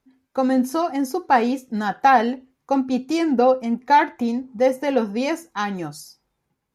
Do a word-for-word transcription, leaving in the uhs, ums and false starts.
Comenzó en su país natal compitiendo en karting desde los diez años.